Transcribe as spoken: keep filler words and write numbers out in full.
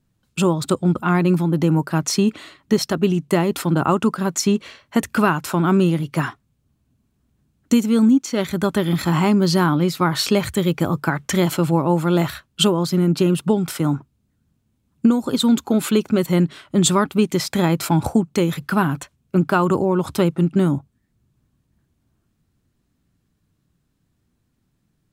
Zoals de ontaarding van de democratie, de stabiliteit van de autocratie, het kwaad van Amerika. Dit wil niet zeggen dat er een geheime zaal is waar slechterikken elkaar treffen voor overleg, zoals in een James Bond film. Nog is ons conflict met hen een zwart-witte strijd van goed tegen kwaad, een koude oorlog twee punt nul.